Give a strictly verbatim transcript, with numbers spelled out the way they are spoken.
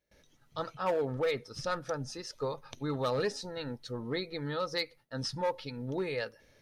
On our way to San Francisco, we were listening to reggae music and smoking weed.